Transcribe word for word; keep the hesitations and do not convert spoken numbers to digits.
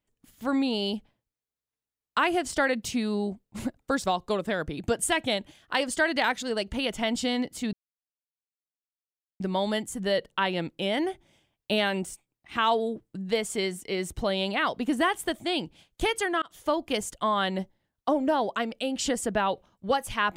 for me, I have started to, first of all, go to therapy. But second, I have started to actually like pay attention to the moments that I am in and how this is is playing out. Because that's the thing. Kids are not focused on, oh no, I'm anxious about what's happening.